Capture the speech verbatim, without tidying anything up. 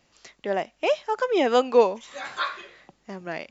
they were like eh how come you haven't go then I'm like